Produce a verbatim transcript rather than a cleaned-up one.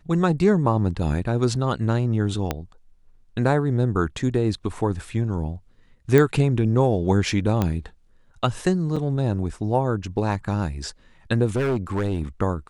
When my dear Mama died, I was not nine years old, and I remember two days before the funeral, there came to Knoll where she died, a thin little man with large black eyes and a very grave dark